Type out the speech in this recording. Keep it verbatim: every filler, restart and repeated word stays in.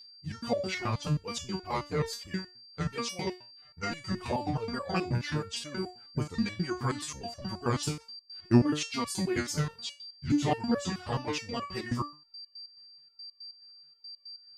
You call the shots on what's new podcast here. And guess what? Now you can call them on your auto insurance too, with the Name Your Price tool from Progressive. It works just the way it sounds. You tell Progressive how much you want to pay for